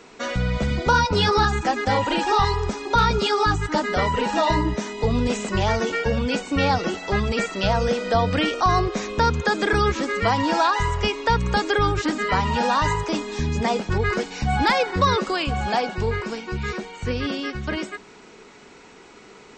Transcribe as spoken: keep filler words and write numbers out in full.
Бонни ласка, добрый клоун, Бонни ласка, добрый клоун. Умный, смелый, умный, смелый, умный, смелый, добрый он. Тот, кто дружит с Бонни лаской, тот, кто дружит с Бонни лаской, знает буквы, знает буквы, знает буквы, цифры.